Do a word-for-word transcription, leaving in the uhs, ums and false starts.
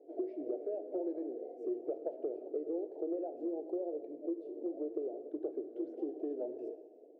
de chiffre d'affaires pour les vélos. C'est hyper porteur. Et donc, on élargit encore avec une petite nouveauté. Hein. Tout à fait. Tout ce qui était dans le dispositif.